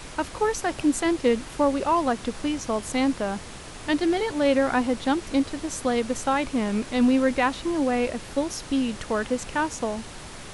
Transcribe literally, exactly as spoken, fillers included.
Of course I consented, for we all like to please old Santa, and a minute later I had jumped into the sleigh beside him, and we were dashing away at full speed toward his castle.